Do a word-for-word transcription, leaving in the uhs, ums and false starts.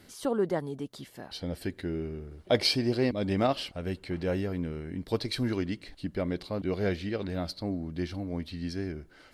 sur le dernier des kiffeurs. Ça n'a fait que accélérer ma démarche avec derrière une, une protection juridique qui permettra de réagir dès l'instant où des gens vont utiliser